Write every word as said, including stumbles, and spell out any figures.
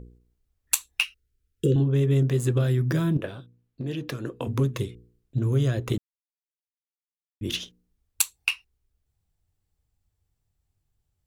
Omubebembezi ba Uganda Milton Obote niwe yate biri